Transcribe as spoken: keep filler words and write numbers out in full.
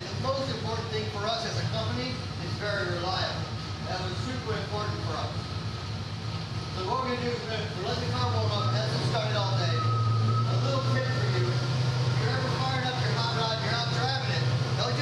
The most important thing for us as a company is very reliable. That was super important for us. So what we're going to do is we're going to let the car warm up, it hasn't started all day. A little tip for you, if you're ever firing up your hot rod, you're out driving it, don't just